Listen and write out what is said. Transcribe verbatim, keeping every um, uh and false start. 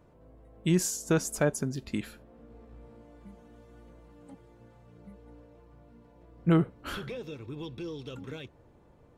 Ist das zeitsensitiv? Nö.